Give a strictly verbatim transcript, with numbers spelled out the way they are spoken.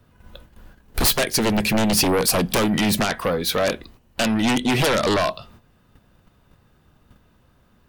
perspective in the community where it's like, don't use macros, right? And you, you hear it a lot.